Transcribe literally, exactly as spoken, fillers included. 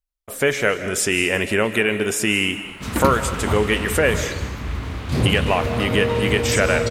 a fish out in the sea, and if you don't get into the sea first to go get your fish, you get locked. You get you get shut out.